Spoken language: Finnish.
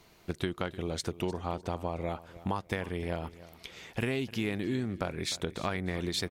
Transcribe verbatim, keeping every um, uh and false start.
Löytyy kaikenlaista turhaa tavaraa, materiaa. Reikien ympäristöt, aineelliset